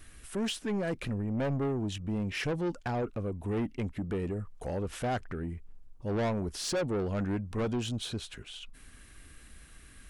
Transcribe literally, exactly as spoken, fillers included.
First thing I can remember was being shoveled out of a great incubator called a factory, along with several hundred brothers and sisters.